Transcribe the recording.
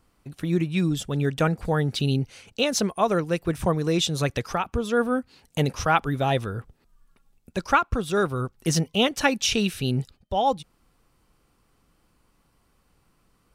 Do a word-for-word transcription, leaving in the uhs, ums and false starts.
for you to use when you're done quarantining, and some other liquid formulations like the Crop Preserver and the Crop Reviver. The Crop Preserver is an anti-chafing ball